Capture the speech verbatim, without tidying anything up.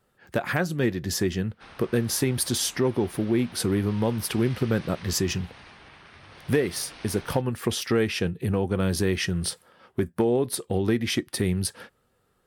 that has made a decision but then seems to struggle for weeks or even months to implement that decision. This is a common frustration in organisations, with boards or leadership teams